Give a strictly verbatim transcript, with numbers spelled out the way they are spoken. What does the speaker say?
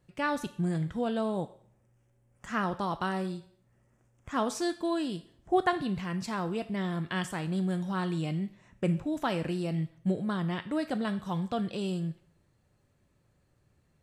เก้าสิบเมืองทั่วโลกข่าวต่อไปเถาซื่อกุ้ยผู้ตั้งถิ่นฐานชาวเวียดนามอาศัยในเมืองฮวาเหลียนเป็นผู้ใฝ่เรียนมุมานะด้วยกำลังของตนเอง